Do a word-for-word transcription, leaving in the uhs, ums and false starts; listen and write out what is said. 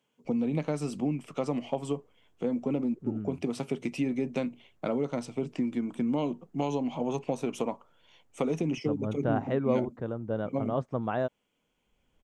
كنا لينا كذا زبون في كذا محافظه، فاهم؟ كنا بن... امم. كنت بسافر كتير جدا. انا بقول لك انا سافرت يمكن يمكن مع- معظم محافظات مصر بصراحه. فلقيت ان الشغل طب ده ما انت فادني حلو قوي يعني. الكلام ده. انا انا آه. اصلا معايا